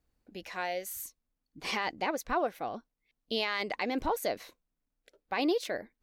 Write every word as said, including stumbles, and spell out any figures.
because that that was powerful. And I'm impulsive by nature.